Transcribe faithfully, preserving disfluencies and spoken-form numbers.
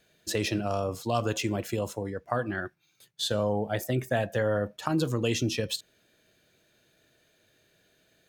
sensation of love that you might feel for your partner. So I think that there are tons of relationships